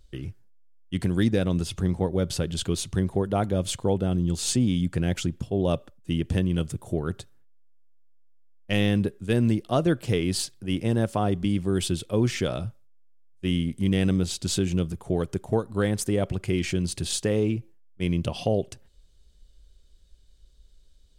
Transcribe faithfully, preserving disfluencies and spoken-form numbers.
You can read that on the Supreme Court website. Just go to supreme court dot gov, scroll down, and you'll see you can actually pull up the opinion of the court. And then the other case, the N F I B versus OSHA, the unanimous decision of the court, the court grants the applications to stay, meaning to halt